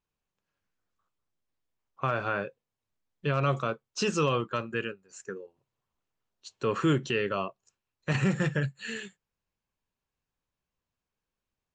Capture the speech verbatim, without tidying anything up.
はいはい。いや、なんか地図は浮かんでるんですけど、ちょっと風景が